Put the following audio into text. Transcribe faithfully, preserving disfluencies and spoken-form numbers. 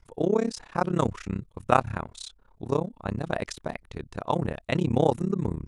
I've always had a notion of that house, although I never expected to own it any more than the moon.